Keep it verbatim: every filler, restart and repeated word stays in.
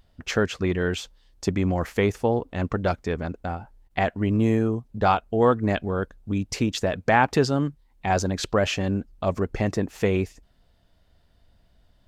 church leaders to be more faithful and productive. And uh, at renew dot org network, we teach that baptism as an expression of repentant faith